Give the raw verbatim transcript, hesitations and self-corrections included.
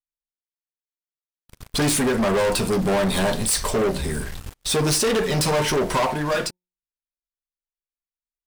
Please forgive my relatively boring hat, it's cold here. So the state of intellectual property rights